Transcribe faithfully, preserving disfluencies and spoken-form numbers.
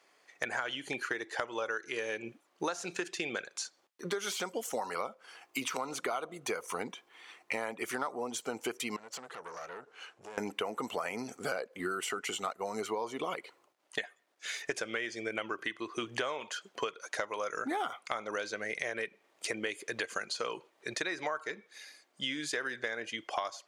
and how you can create a cover letter in less than fifteen minutes. There's a simple formula. Each one's got to be different. And if you're not willing to spend fifteen minutes on a cover letter, then don't complain that your search is not going as well as you'd like. Yeah. It's amazing the number of people who don't put a cover letter yeah. on the resume, and it can make a difference. So in today's market, use every advantage you possibly